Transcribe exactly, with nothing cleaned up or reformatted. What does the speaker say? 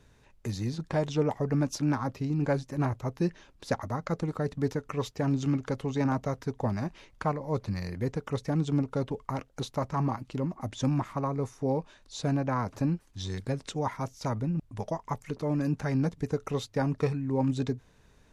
እዚ ዝካየድ ዘሎ ዓውደ መጽናዕቲ ንጋዜጠኛታት ብዛዕባ ካቶሊካዊት ቤተ ክርስቲያን ዝምልከቱ ዜናታት ኮነ ካልኦት ንቤተ ክርስቲያን ዝምልከቱ አርእስታት ማእኪሎም ኣብ ዘመሓላለፍዎ ሰነዳትን ዝገልጽዎ ሓሳብን ብቑዕ ኣፍልጦውን እንታይነት ቤተ ክርስቲያን ክህልዎም ዝድግ